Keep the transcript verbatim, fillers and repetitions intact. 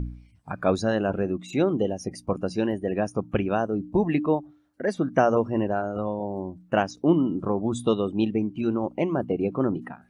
a causa de la reducción de las exportaciones del gasto privado y público, resultado generado tras un robusto dos mil veintiuno en materia económica.